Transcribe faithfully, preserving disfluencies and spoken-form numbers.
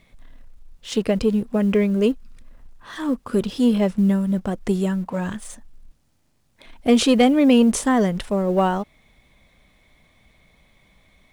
she continued wonderingly. How could he have known about the young grass? And she then remained silent for a while.